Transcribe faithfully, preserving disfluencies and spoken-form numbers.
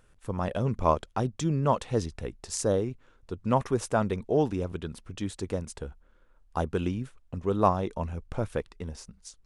For my own part, I do not hesitate to say that notwithstanding all the evidence produced against her, I believe and rely on her perfect innocence.